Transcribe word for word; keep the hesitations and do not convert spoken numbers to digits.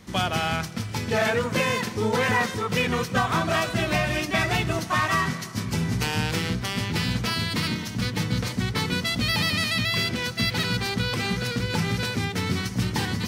Pará. Quero ver poeira subir no torrão brasileiro em Belém do Pará.